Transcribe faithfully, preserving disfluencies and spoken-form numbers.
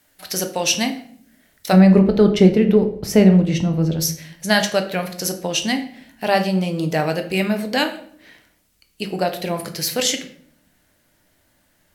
Като започне, това ми е групата от четири до седем годишна възраст. Значи, когато тренировката започне, Ради не ни дава да пиеме вода и когато тренировката свърши,